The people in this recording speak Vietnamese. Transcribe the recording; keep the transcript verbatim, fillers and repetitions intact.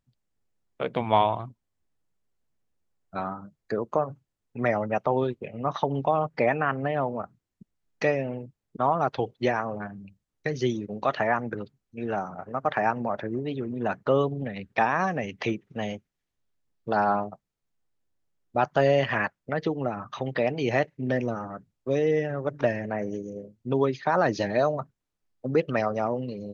Tôi tò mò. Ờ, kiểu con mèo nhà tôi kiểu nó không có kén ăn đấy không ạ. Cái nó là thuộc dạng là cái gì cũng có thể ăn được, như là nó có thể ăn mọi thứ, ví dụ như là cơm này, cá này, thịt này, là pate, hạt, nói chung là không kén gì hết, nên là với vấn đề này nuôi khá là dễ không ạ. Không biết mèo nhà ông thì